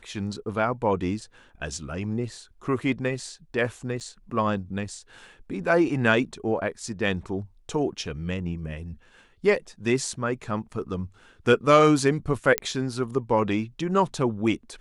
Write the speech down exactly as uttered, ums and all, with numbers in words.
actions of our bodies, as lameness, crookedness, deafness, blindness, be they innate or accidental, torture many men. Yet this may comfort them, that those imperfections of the body do not a whit